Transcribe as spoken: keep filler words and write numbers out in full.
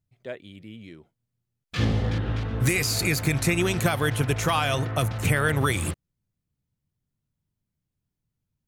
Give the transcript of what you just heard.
dot e d u. This is continuing coverage of the trial of Karen Read.